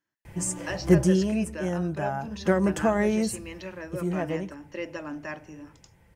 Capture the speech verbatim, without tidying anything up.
the deans in the dormitories, if you have any